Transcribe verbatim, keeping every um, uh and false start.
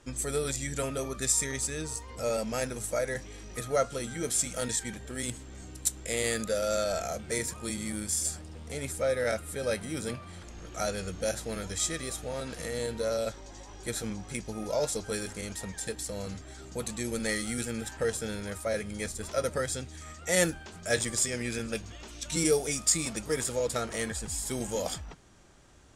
For those of you who don't know what this series is, uh, Mind of a Fighter is where I play U F C Undisputed three, and uh, I basically use any fighter I feel like using, either the best one or the shittiest one, and uh, give some people who also play this game some tips on what to do when they're using this person and they're fighting against this other person. And as you can see, I'm using the Gio eight T, the greatest of all time, Anderson Silva.